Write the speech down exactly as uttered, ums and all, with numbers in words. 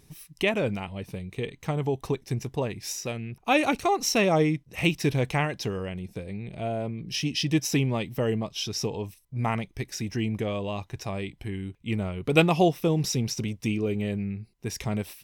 get her now, I think. It kind of all clicked into place. And I, I can't say I hated her character or anything. Um, she, she did seem like very much a sort of manic pixie dream girl archetype who, you know, but then the whole film seems to be dealing in this kind of